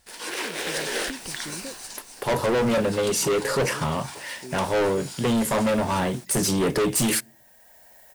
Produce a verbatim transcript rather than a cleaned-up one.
抛头露面的那一些特长，然后另一方面的话，自己也对技术